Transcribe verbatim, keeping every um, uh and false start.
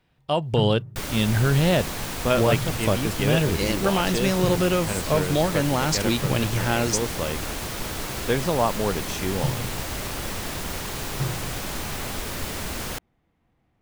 a bullet in her head. But what like, the fuck is the matter with you? It reminds me a little bit of, of Morgan last week when he has... Like, there's a lot more to chew on.